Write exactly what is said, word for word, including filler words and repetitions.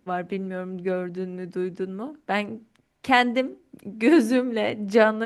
var. Bilmiyorum gördün mü, duydun mu? Ben kendim gözümle canlı